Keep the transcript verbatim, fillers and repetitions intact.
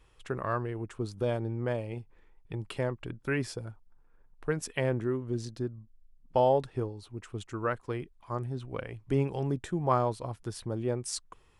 The Eastern Army, which was then in May, encamped at Drissa. Prince Andrew visited Bald Hills, which was directly on his way, being only two miles off the Smolensk